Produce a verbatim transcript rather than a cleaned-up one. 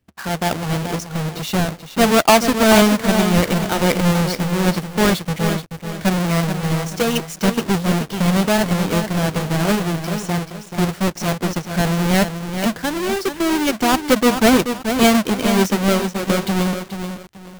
how that one is going to show. Now we're also going to come here in other international rules, of course, we're coming here in the United States, definitely here in Canada, in the Okanagan Valley, we do some beautiful examples of Carmenere. And Carmenere is a fairly adoptable grape, and it is a rose that we're doing